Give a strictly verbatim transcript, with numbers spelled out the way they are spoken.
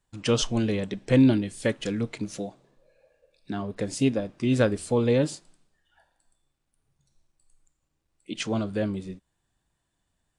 just one layer depending on the effect you're looking for. Now we can see that these are the four layers. Each one of them is a